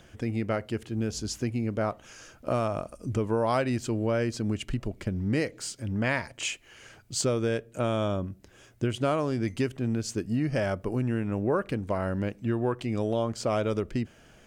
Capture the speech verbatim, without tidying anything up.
Thinking about giftedness is thinking about uh, the varieties of ways in which people can mix and match so that um, there's not only the giftedness that you have, but when you're in a work environment, you're working alongside other people.